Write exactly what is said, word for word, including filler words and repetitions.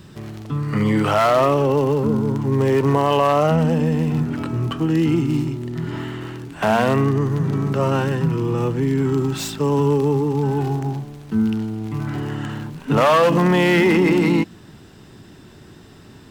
You have made my life complete, and I love you so. Love me.